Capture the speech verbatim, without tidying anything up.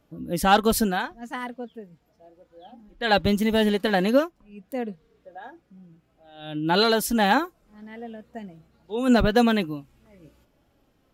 మీ సార్కి వస్తుందా? మా సార్కి వస్తుంది. ఇస్తాడా పెన్షన్ పైసలు? ఇస్తాడా నీకు? ఇస్తాడు. నల్లలు వస్తున్నాయా? నల్లలు వస్తాయి. భూమి ఉందా పెద్దమ్మ నీకు?